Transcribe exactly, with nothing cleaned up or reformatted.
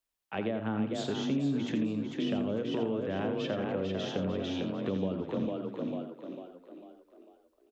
اگر هم دوست داشتین میتونین شقایق رو در شبکه‌های اجتماعی دنبال بکنید.